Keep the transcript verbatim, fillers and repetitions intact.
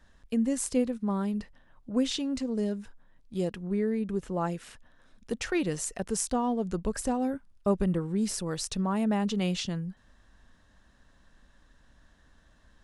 In this state of mind, wishing to live, yet wearied with life, the treatise at the stall of the bookseller opened a resource to my imagination.